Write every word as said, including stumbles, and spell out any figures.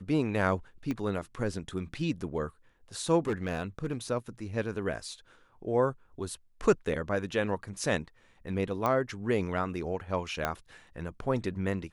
Being now people enough present to impede the work, the sobered man put himself at the head of the rest, or was put there by the general consent, and made a large ring round the old hell-shaft, and appointed men to